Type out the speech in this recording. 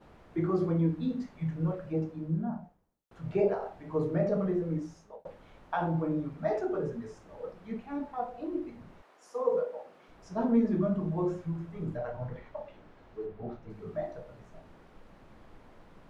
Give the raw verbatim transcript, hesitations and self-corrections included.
Because when you eat, you do not get enough together because metabolism is slow. And when your metabolism is slow, you can't have anything solvable. So that means you're going to work through things that are going to help you with boosting your metabolism.